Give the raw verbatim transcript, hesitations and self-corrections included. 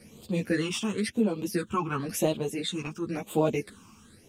működésre, és különböző programok szervezésére tudnak fordítani.